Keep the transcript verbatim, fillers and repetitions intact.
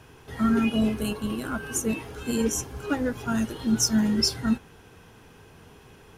Honourable lady opposite, please clarify the concerns from